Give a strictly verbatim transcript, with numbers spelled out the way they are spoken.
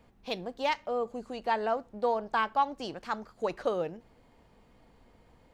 เห็นเมื่อกี้เออคุยคุยกันแล้วโดนตากล้องจีบแล้วทำขวยเขิน